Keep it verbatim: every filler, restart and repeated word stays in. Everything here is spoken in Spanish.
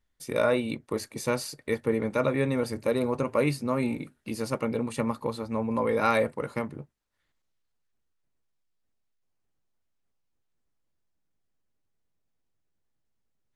universidad y pues quizás experimentar la vida universitaria en otro país, ¿no? Y quizás aprender muchas más cosas, ¿no? Novedades, por ejemplo.